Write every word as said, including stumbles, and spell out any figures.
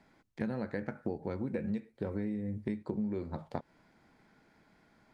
Cái đó là cái bắt buộc và quyết định nhất cho cái cái cung đường học tập.